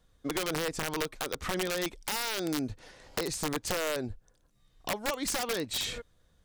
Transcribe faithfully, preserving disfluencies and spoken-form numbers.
McGovern here to have a look at the Premier League, and it's the return of Robbie Savage.